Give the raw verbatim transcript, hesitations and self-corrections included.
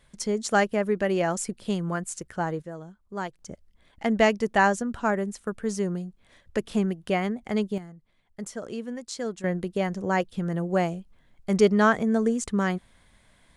Like everybody else who came once to Cloudy Villa, liked it, and begged a thousand pardons for presuming, but came again and again, until even the children began to like him in a way, and did not in the least mind